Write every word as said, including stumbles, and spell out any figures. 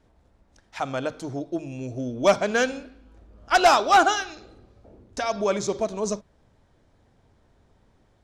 hamalatuhu ummuhu wahnan ala wahan, tabu alizopata unaweza